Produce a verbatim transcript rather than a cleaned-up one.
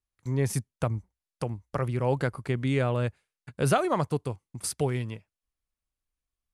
nie si tam tom prvý rok, ako keby, ale zaujíma ma toto spojenie.